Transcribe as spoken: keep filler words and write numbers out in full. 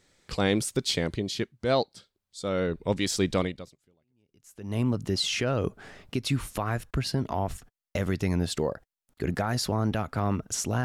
claims the championship belt. So obviously Donnie doesn't feel like it. It's the name of this show. Gets you five percent off everything in the store. Go to guy swan dot com slash